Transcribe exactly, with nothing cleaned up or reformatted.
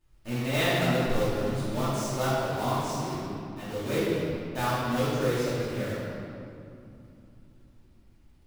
A man under pilgrims once slept along sleep, and awaking found no trace of the carriage.